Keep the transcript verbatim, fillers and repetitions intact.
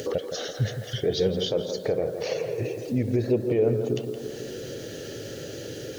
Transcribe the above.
Já não sabes de caralho. E de repente